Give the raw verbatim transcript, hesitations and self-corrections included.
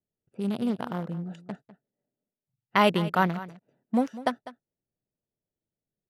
Siinä ilta-auringosta. Äidin kanat, musta